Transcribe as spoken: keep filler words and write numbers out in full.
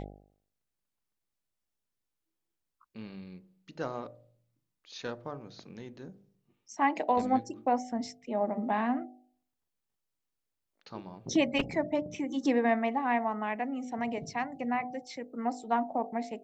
Hmm, bir daha şey yapar mısın? Neydi? Sanki Emre ozmotik basınç diyorum ben. tamam. Kedi, köpek, tilki gibi memeli hayvanlardan insana geçen, genellikle çırpınma, sudan korkma şekli